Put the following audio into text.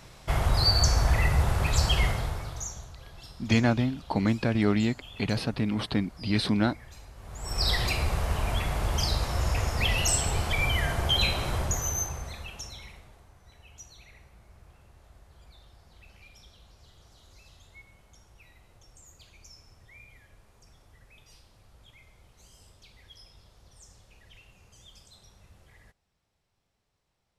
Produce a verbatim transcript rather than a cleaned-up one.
Dena den, komentario horiek erasaten uzten diezuna